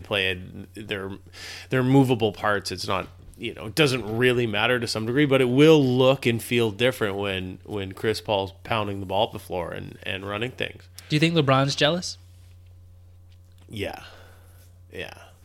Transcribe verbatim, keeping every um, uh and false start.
play it. They're, they're movable parts. It's not, you know, it doesn't really matter to some degree, but it will look and feel different when, when Chris Paul's pounding the ball up the floor and, and running things. Do you think LeBron's jealous? Yeah. Yeah.